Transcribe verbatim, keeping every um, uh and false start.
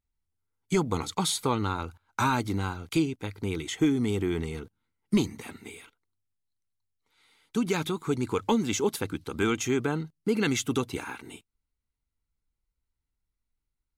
Jobban az asztalnál, ágynál, képeknél és hőmérőnél, mindennél. Tudjátok, hogy mikor Andris ott feküdt a bölcsőben, még nem is tudott járni.